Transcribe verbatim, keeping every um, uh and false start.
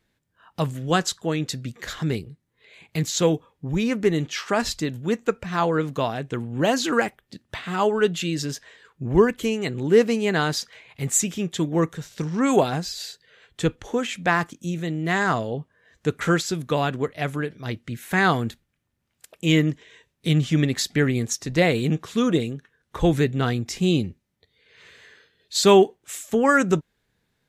of what's going to be coming. And so we have been entrusted with the power of God, the resurrected power of Jesus, working and living in us and seeking to work through us to push back even now the curse of God wherever it might be found in, in human experience today, including covid nineteen. So for the